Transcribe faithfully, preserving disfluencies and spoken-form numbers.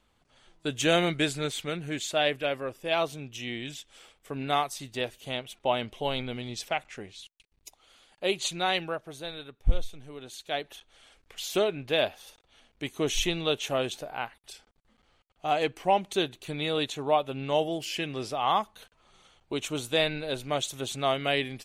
The German businessman who saved over a thousand Jews from Nazi death camps by employing them in his factories. Each name represented a person who had escaped certain death because Schindler chose to act. Uh, it prompted Keneally to write the novel Schindler's Ark, which was then, as most of us know, made into